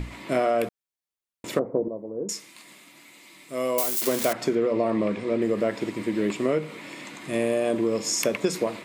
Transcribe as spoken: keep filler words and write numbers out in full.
uh, threshold level is. Oh, I went back to the alarm mode. Let me go back to the configuration mode, and we'll set this one.